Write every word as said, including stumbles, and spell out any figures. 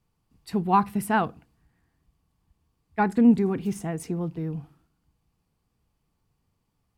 to walk this out. God's going to do what he says he will do.